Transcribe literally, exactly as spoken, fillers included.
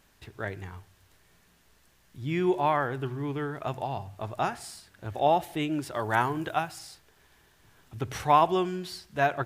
right now. You are the ruler of all, of us, of all things around us, of the problems that are